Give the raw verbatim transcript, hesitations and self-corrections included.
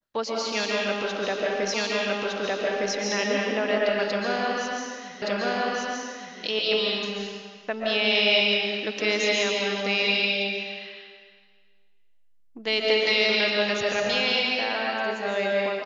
Posición en una postura profesional, en una postura profesional a la hora de tomar llamadas, llamadas. Eh, también lo que decíamos de, de tener unas buenas herramientas, de saber